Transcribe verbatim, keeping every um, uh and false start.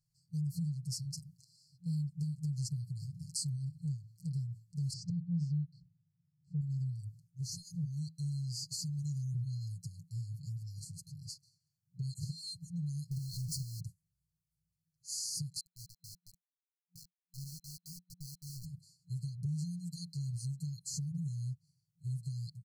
manufactured at the same time. And they're, they're just not going to have that. So, yeah, again, they're stuck in the book for another year. Rashad White is somebody that I really liked out of, out of last year's class. But he ended up being inside six. You've got Bijan, you've got Gibbs, you've got Charbonnet, you've got